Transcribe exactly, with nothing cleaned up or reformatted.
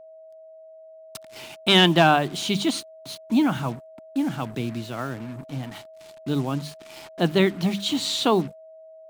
And uh, she's just, you know how you know how babies are and, and little ones. Uh, they're they're just so